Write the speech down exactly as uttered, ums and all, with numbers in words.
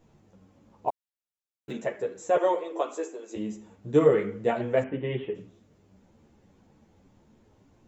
Detected several inconsistencies during their investigation.